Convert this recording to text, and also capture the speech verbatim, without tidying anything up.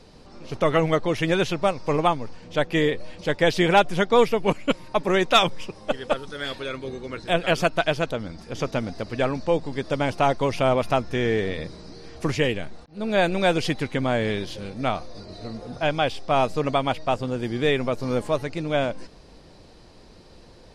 Se toca unha cousiña deses, pois lo vamos. Xa que, xa que é así gratis a cousa, pois aproveitamos. E de paso tamén apoiar un pouco o comercio. Exacta, exactamente, exactamente, apoiar un pouco, que tamén está a cousa bastante fluxeira. Non é, non é dos sitios que máis, non, é máis para a zona, vai máis para a zona de Viveiro, para a zona de Foz, aquí non é...